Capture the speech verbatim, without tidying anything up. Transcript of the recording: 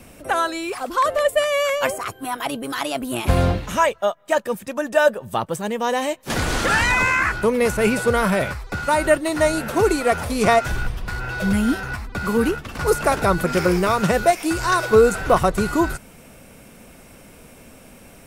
ताली अब हाथों से। और साथ में हमारी बीमारियां भी हैं। हाय, क्या कंफर्टेबल डॉग वापस आने वाला है? तुमने सही सुना है, राइडर ने नई घोड़ी रखी है। नई घोड़ी? उसका कंफर्टेबल नाम है बेकी एप्पल्स। बहुत ही खूब